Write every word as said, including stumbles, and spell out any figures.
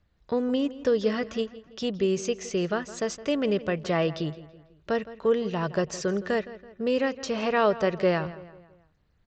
उम्मीद तो यह थी कि बेसिक सेवा सस्ते में निपट जाएगी, पर कुल लागत सुनकर मेरा चेहरा उतर गया।